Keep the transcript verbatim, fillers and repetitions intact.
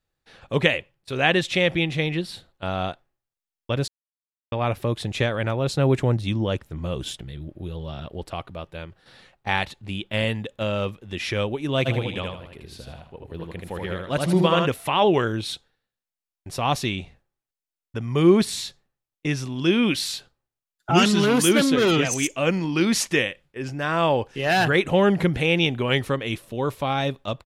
Okay, so that is champion changes. Uh, let us a lot of folks in chat right now. Let us know which ones you like the most. Maybe we'll uh, we'll talk about them at the end of the show. What you like and what you don't like is uh, what we're looking for here. Let's move on to followers. And Saucy, the moose is loose. Moose Unloose is looser. Moose. Yeah, we unloosed it. Is now yeah. Great Horn Companion going from a four five up